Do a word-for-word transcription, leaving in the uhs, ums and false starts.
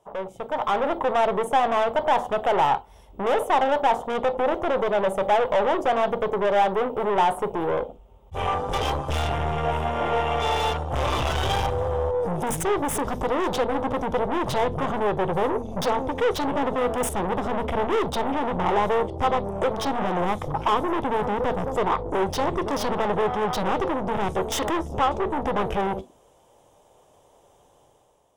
අපේක්ෂක අනිල් කුමාර දිසානායක ප්‍රශ්න කළා. මේ සරල ප්‍රශ්නයට පිළිතුරු දෙන ලෙසටයි ඔහු ජනාධිපතිවරයාගෙන් ඉල්ලා සිටියේ. විසිහතර ජනාධිපති ධර්මයේ ජයග්‍රහණය වෙනුවෙන් ජාතික ජනබලවේගයේ සංවිධානකරණයේ ජනරාල මාලාවේ තවත් එක් ජනබලයක් ආවමඩුවේදී පැවැත්වෙනවා. ඒ ජාතික ජනබලවේගයේ ජනාධිපති ධුරාපේක්ෂක පාර්ලිමේන්තු මන්ත්‍රී